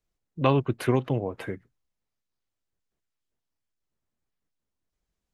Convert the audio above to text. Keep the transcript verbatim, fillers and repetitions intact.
나도 그 들었던 것 같아.